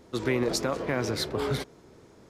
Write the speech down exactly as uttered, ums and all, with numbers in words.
Being at Stockcars, I suppose.